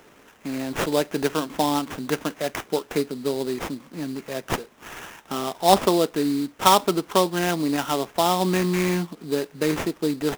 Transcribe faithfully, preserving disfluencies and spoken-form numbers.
and select the different fonts and different export capabilities in, in the exit. Uh, also at the top of the program we now have a file menu that basically just